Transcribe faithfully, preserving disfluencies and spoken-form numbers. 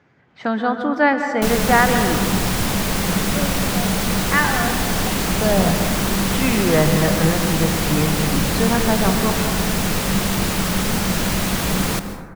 熊熊住在谁的家里？他儿子。对，巨人的儿子的鞋子，所以他才想说。